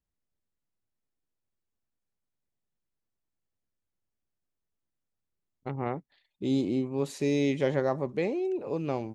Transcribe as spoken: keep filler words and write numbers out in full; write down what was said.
Aham. E, e você já jogava bem ou não?